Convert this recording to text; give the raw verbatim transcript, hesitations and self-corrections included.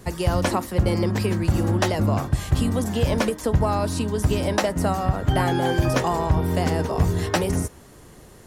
A girl tougher than imperial leather. He was getting bitter while she was getting better. Diamonds are forever. Miss